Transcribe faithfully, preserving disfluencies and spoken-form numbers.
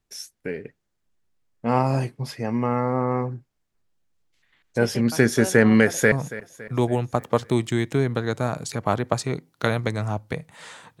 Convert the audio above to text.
Este, ay, ¿cómo se llama? Ya se, se, se, se me se, se, se, dua puluh empat per tujuh itu ibarat kata setiap hari pasti kalian pegang H P.